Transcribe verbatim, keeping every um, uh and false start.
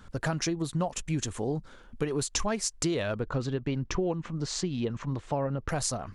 The country was not beautiful, but it was twice dear because it had been torn from the sea and from the foreign oppressor.